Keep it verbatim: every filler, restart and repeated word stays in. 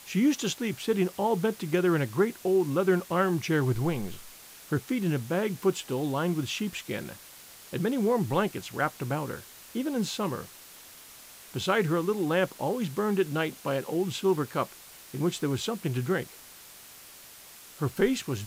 She used to sleep sitting all bent together in a great old leathern armchair with wings, her feet in a bag footstool lined with sheepskin, and many warm blankets wrapped about her, even in summer. Beside her a little lamp always burned at night by an old silver cup in which there was something to drink. Her face was